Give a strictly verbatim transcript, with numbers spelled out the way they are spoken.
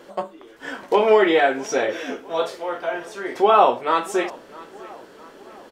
What more do you have to say? What's four times three? Twelve, not six.